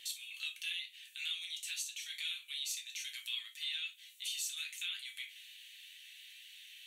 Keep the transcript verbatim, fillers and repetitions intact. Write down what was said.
small update, and now when you test the trigger, when you see the trigger bar appear, if you select that, you'll be